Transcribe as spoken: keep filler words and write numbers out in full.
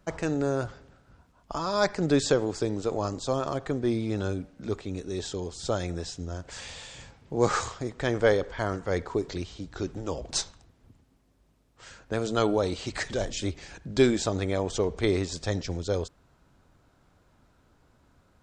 I can uh, I can do several things at once. I, I can be, you know, looking at this or saying this and that. Well, it became very apparent very quickly he could not. There was no way he could actually do something else or appear his attention was elsewhere.